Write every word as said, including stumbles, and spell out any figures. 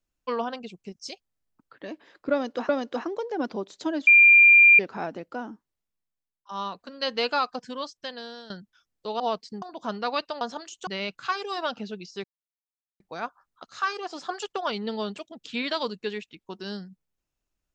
걸로 하는 게 좋겠지? 그래? 그러면 또 그러면 또 한 군데만 더 추천해 줄 가야 될까? 아, 근데 내가 아까 들었을 때는 너가 같은 정도 간다고 했던 건 삼 주 정도인데 카이로에만 계속 있을 거야? 아, 카이로에서 삼 주 동안 있는 건 조금 길다고 느껴질 수도 있거든.